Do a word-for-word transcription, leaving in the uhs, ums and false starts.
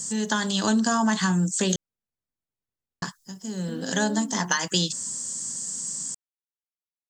คือตอนนี้อ้นก็มาทำฟรีก็คือเริ่มตั้งแต่ปลายปี